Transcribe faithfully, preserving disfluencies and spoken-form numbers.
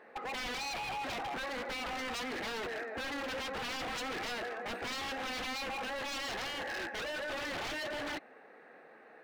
नहीं है।